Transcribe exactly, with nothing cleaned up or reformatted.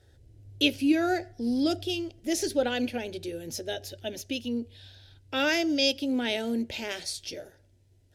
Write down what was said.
If you're looking, this is what I'm trying to do, and so that's, I'm speaking, I'm making my own pasture.